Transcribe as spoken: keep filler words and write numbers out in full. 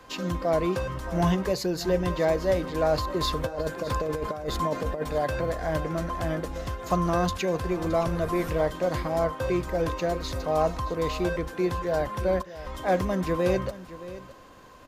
इंकारी मुहिम के सिलसिले में जायज़ा इजलास की सदारत करते हुए कहा। इस मौके पर director Edmund and फन्नास Chaudhary, Ghulam Nabi director horticulture, Saad Qureshi deputy director Edmund, Javed